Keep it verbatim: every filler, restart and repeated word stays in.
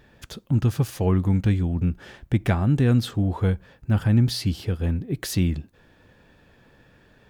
und der Verfolgung der Juden begann deren Suche nach einem sicheren Exil.